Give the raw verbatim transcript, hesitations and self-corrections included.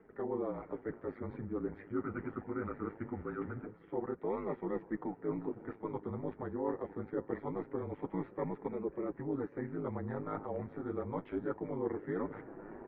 Acabo la afectación sin violencia. Yo pensé que eso ocurre en las horas pico mayormente. Sobre todo en las horas pico, que es cuando tenemos mayor afluencia de personas, pero nosotros estamos con el operativo de seis de la mañana a once de la noche, ya como lo refiero.